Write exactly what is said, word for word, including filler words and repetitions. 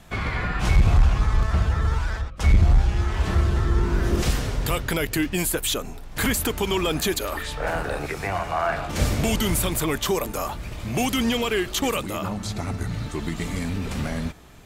다크나이트 인셉션, 크리스토퍼 놀란 제작. 모든 상상을 초월한다. 모든 영화를 초월한다.